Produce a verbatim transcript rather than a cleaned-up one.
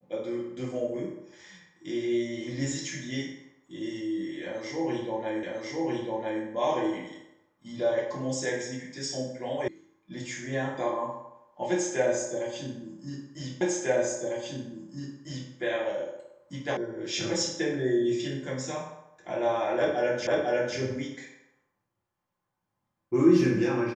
bah, de- devant eux et il les étudiait. Et un jour, il en a eu, un jour, il en a eu marre et il a commencé à exécuter son plan et les tuer un par un. En fait, c'était un, c'était un film, hy- hy- en fait, c'était un, c'était un film hy- hyper, euh, hyper. Euh, je sais pas si t'aimes les, les films comme ça, à la, à la, à la, à la John Wick. Oui, oui, j'aime bien, ouais.